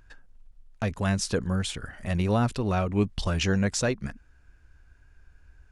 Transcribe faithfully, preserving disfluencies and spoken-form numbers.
I glanced at Mercer, and he laughed aloud with pleasure and excitement.